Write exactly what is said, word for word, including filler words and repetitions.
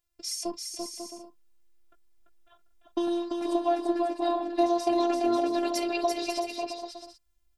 그거 말고 말고 내가 생각을 생각을 재미가 없어.